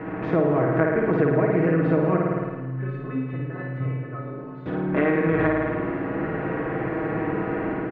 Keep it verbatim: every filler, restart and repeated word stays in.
so hard. In fact, people say, why'd you hit him so hard? Because we cannot take another loss. And